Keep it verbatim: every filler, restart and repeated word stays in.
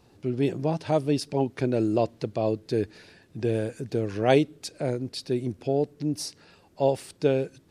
But we, what have we spoken a lot about the, the, the right and the importance of the